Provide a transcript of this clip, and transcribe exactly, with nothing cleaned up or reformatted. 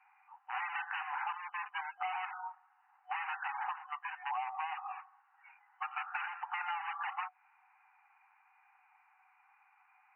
ولك الحمد بالآن ولك الحمد بالمعافاة وسترزقنا وتحب